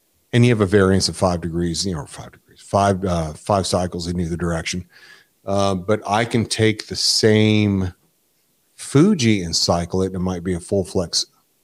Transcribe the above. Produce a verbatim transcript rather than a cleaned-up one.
and you have a variance of five degrees, you know, five degrees, five, uh, five cycles in either direction. Uh, but I can take the same Fuji and cycle it, and it might be a full flex